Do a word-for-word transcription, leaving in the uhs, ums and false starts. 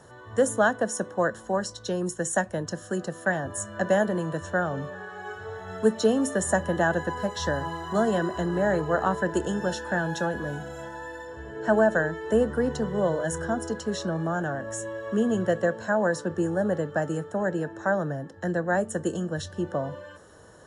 This lack of support forced James the Second to flee to France, abandoning the throne. With James the Second out of the picture, William and Mary were offered the English crown jointly. However, they agreed to rule as constitutional monarchs, meaning that their powers would be limited by the authority of Parliament and the rights of the English people.